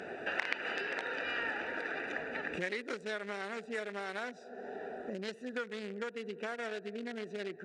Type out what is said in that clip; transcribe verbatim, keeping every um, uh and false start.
Queridos hermanos y hermanas, en este domingo dedicado a la Divina Misericordia,